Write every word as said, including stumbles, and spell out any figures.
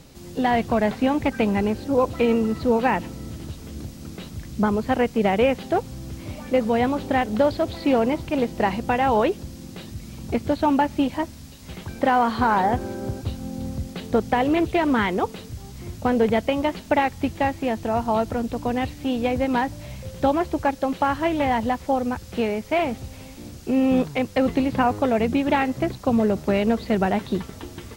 la decoración que tengan en su, en su hogar. Vamos a retirar esto. Les voy a mostrar dos opciones que les traje para hoy. Estos son vasijas trabajadas totalmente a mano. Cuando ya tengas prácticas y has trabajado de pronto con arcilla y demás, tomas tu cartón paja y le das la forma que desees. Mm, he, he utilizado colores vibrantes, como lo pueden observar aquí.